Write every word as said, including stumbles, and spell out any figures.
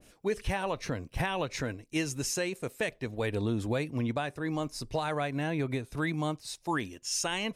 With Calitrin. Calitrin is the safe, effective way to lose weight. When you buy three months supply right now, you'll get three months free. It's science